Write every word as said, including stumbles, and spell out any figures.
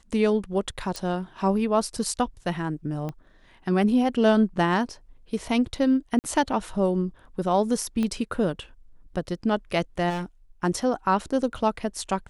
the old woodcutter how he was to stop the hand-mill, and when he had learned that, he thanked him and set off home with all the speed he could, but did not get there until after the clock had struck